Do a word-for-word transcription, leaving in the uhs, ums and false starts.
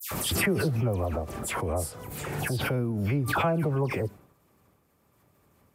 Still there's no other for us. And so we kind of look at